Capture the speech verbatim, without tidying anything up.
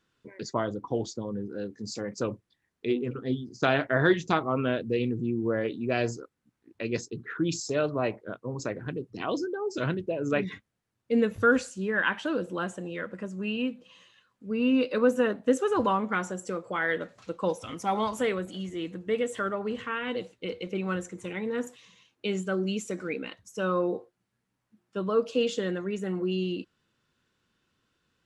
as far as a Cold Stone is uh, concerned. So, it, it, so I, I heard you talk on the, the interview where you guys, I guess, increased sales like uh, almost like a hundred thousand dollars or a hundred thousand, like in the first year. Actually, it was less than a year because we, we, it was a, this was a long process to acquire the, the Cold Stone. So I won't say it was easy. The biggest hurdle we had, if if anyone is considering this, is the lease agreement. So the location and the reason we